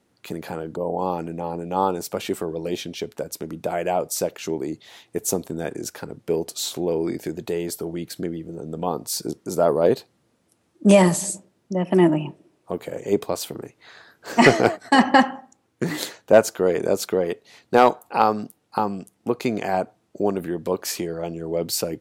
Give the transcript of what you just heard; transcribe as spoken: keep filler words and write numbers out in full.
can kind of go on and on and on, especially for a relationship that's maybe died out sexually. It's something that is kind of built slowly through the days, the weeks, maybe even in the months. Is, is that right? Yes, definitely. Okay, A plus for me. That's great. That's great. Now, um, I'm looking at one of your books here on your website